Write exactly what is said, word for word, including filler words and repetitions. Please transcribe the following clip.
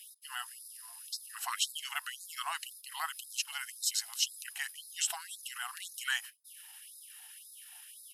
Io fare io dovrebbe io noi per parlare per discutere di queste situazioni, perché io sto io realmente lei